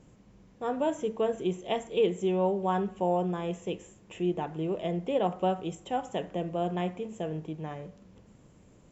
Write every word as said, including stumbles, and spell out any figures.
number sequence is S eight zero one four nine six three W and date of birth is twelve September nineteen seventy nine